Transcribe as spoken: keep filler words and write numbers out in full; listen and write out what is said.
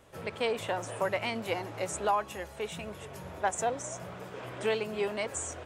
Applications for the engine is larger fishing vessels, drilling units,